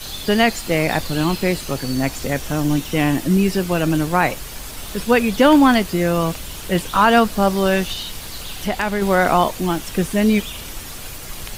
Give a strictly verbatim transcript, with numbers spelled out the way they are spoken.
The next day, I put it on Facebook, and the next day I put it on LinkedIn, and these are what I'm going to write. Because what you don't want to do is auto-publish to everywhere all at once, because then you